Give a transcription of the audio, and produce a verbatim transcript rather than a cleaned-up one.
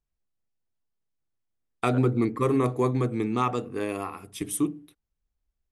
اجمد من كرنك واجمد من معبد آه، حتشبسوت.